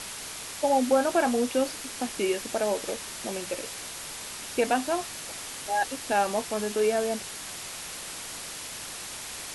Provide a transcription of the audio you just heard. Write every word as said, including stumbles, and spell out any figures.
Como bueno para muchos, fastidioso para otros, no me interesa. ¿Qué pasó? Ya estábamos, cuando tú ya habíamos